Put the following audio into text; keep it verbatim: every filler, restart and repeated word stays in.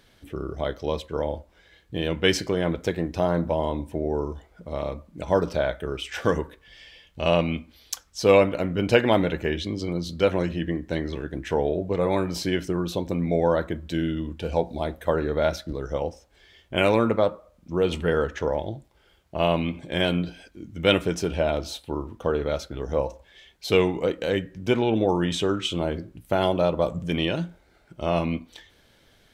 for high cholesterol. You know, basically I'm a ticking time bomb for uh, a heart attack or a stroke. Um, so I've, I've been taking my medications, and it's definitely keeping things under control, but I wanted to see if there was something more I could do to help my cardiovascular health. And I learned about resveratrol um, and the benefits it has for cardiovascular health. So I, I did a little more research, and I found out about Vinia. Um,